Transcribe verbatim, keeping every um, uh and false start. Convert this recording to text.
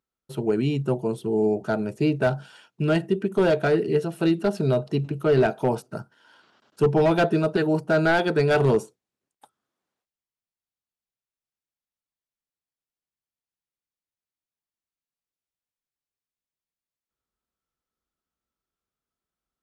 su huevito, con su carnecita. No es típico de acá eso frito, sino típico de la costa. Supongo que a ti no te gusta nada que tenga arroz.